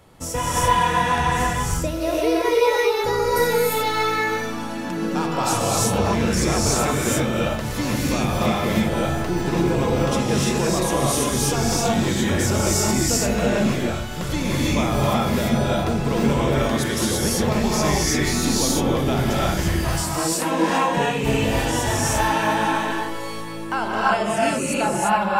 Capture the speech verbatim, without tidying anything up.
A Brasil está